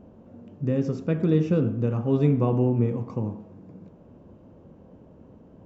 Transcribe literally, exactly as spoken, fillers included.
there is speculation that a housing bubble may occur